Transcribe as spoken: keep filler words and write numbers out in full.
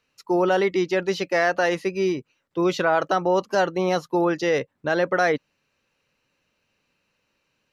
school ਵਾਲੀ teacher ਦੀ ਸ਼ਿਕਾਇਤ ਆਈ ਸੀਗੀ ਤੂੰ ਸ਼ਰਾਰਤਾਂ ਬਹੁਤ ਕਰਦੀ ਆ ਸਕੂਲ 'ਚ ਨਾਲੇ ਪੜ੍ਹਾਈ